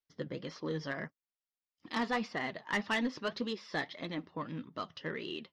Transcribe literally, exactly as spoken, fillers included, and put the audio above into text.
The Biggest Loser. As I said, I find this book to be such an important book to read.